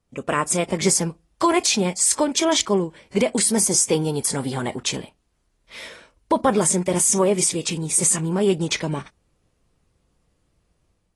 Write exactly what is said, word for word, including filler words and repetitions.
do práce, takže jsem konečně skončila školu, kde už jsme se stejně nic novýho neučili. Popadla jsem teda svoje vysvědčení se samýma jedničkama